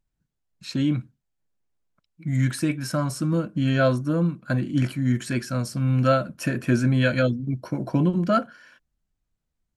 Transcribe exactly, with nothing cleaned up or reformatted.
Şeyim, yüksek lisansımı yazdığım, hani ilk yüksek lisansımda te- tezimi ya- yazdığım ko- konum da